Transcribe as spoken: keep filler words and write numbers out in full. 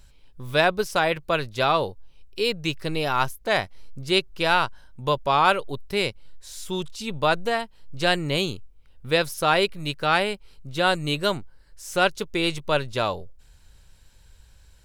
Website पर जाओ एह् दिक्खने आस्तै जे क्या बपार उत्थै सूचीबद्ध ऐ जां नेईं, व्यावसायिक निकाय जां निगम सर्च पेज पर जाओ।